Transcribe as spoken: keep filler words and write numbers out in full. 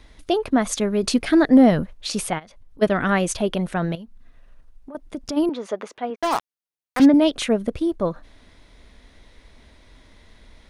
"Think, Master Rid, you cannot know," she said, with her eyes taken from me, "what the dangers of this place are, and the nature of the people.